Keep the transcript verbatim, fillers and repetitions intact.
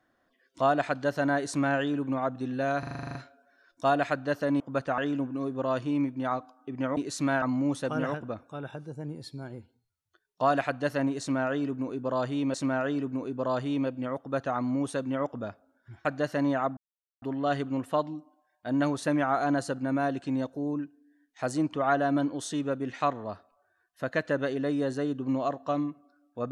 قال حدثنا إسماعيل بن عبد الله قال حدثني عقبة عين بن إبراهيم بن عق... ابن عق... إسماعيل موسى بن عقبة قال حدثني إسماعيل قال حدثني إسماعيل بن إبراهيم إسماعيل بن إبراهيم بن عقبة عن موسى بن عقبة حدثني عبد الله بن الفضل أنه سمع أنس بن مالك يقول حزنت على من أصيب بالحرة فكتب إلي زيد بن أرقم